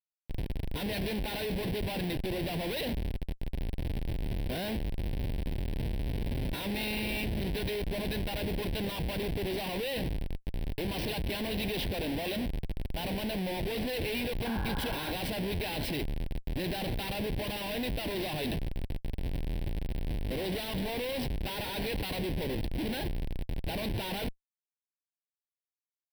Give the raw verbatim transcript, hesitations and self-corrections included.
আমি একদিন তারাবি পড়তে পারিনি, তো রোজা হবে? হ্যাঁ, আমি যদি কোনোদিন তারাবি পড়তে না পারি তো রোজা হবে? এই মাসলা কেন জিজ্ঞেস করেন বলেন? তার মানে মগজে এইরকম কিছু আগাছা ঢুকে আছে যে যার তারাবি পড়া হয়নি তার রোজা হয় না। রোজা ফরজ, তার আগে তারাবি ফরজ, ঠিক না? কারণ তারাবি